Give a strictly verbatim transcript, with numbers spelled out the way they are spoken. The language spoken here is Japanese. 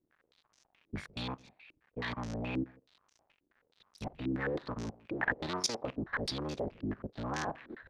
ですね。なるほどね。やってみようと思って新しいことを始めるっていうことは、